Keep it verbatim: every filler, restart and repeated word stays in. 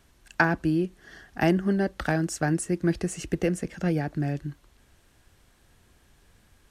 A B hundertdreiundzwanzig möchte sich bitte im Sekretariat melden.